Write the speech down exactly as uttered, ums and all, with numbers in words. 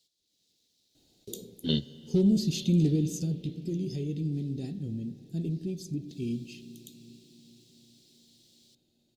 Mm. Homocysteine levels are typically higher in men than women and increase with age.